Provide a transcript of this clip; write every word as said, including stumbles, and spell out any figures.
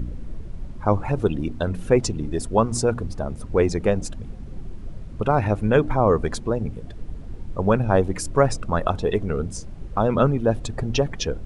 How heavily and fatally this one circumstance weighs against me. But I have no power of explaining it, and when I have expressed my utter ignorance, I am only left to conjecture